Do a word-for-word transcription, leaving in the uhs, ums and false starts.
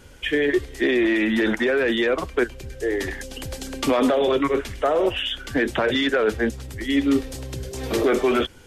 Eh, y el día de ayer pues eh, no han dado buenos resultados. Está ahí la defensa civil, los cuerpos de